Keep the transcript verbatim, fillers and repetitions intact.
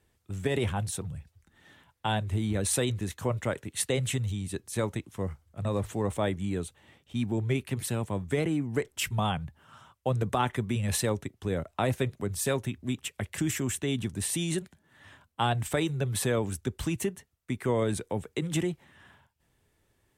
very handsomely. And he has signed his contract extension. He's at Celtic for another four or five years. He will make himself a very rich man on the back of being a Celtic player. I think when Celtic reach a crucial stage of the season and find themselves depleted because of injury,